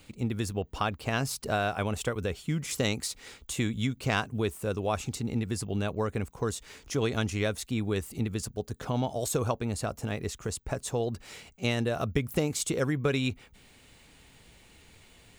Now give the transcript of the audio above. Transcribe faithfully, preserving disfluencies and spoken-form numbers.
Indivisible podcast. Uh, I want to start with a huge thanks to you, Kat, with uh, the Washington Indivisible Network, and of course, Julie Andrzejewski with Indivisible Tacoma. Also helping us out tonight is Chris Petzold. And uh, a big thanks to everybody